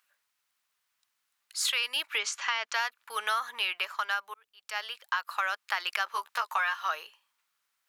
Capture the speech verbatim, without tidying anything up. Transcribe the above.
শ্ৰেণী পৃষ্ঠা এটাত পুনঃ নিৰ্দেশনাবোৰ ইটালিক আখৰত তালিকাভুক্ত কৰা হয়।